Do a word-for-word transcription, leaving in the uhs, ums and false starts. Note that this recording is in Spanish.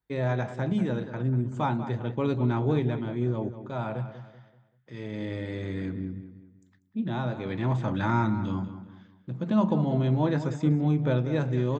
eh, a la salida del jardín de infantes, recuerdo que una abuela me había ido a buscar, eh, y nada, que veníamos hablando. Después tengo como memorias así muy perdidas de